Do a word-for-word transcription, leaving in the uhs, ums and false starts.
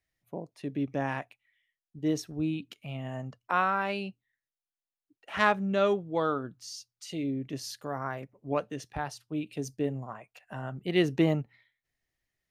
To be back this week, and I have no words to describe what this past week has been like. Um, it has been